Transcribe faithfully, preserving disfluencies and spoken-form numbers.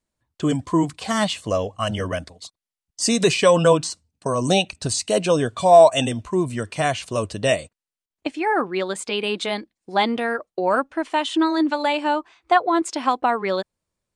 to improve cash flow on your rentals. See the show notes for a link to schedule your call and improve your cash flow today. If you're a real estate agent, lender, or professional in Vallejo that wants to help our real estate